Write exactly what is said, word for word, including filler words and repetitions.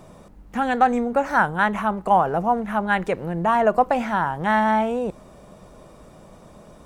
ถ้างั้นตอนนี้มึงก็หางานทำก่อนแล้วพอมึงทำงานเก็บเงินได้แล้วก็ไปหาไง